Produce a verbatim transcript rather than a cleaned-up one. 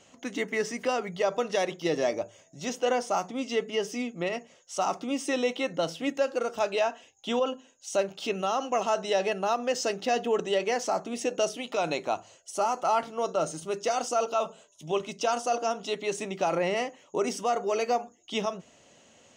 JPSC का विज्ञापन जारी किया जाएगा। जिस तरह सातवीं जेपीएससी में सातवीं से लेकर दसवीं तक रखा गया, केवल संख्या नाम बढ़ा दिया गया, नाम में संख्या जोड़ दिया गया सातवीं से दसवीं का आने का, सात आठ नौ दस, इसमें चार साल का बोल कि चार साल का हम जेपीएससी निकाल रहे हैं। और इस बार बोलेगा कि हम